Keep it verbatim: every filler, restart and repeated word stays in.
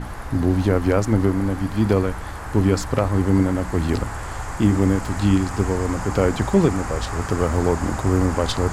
Був я в'язним, ви мене відвідали, був я спраглий, ви мене напоїли. І вони тоді здивовано питають, і коли ми бачили тебе голодним, коли ми бачили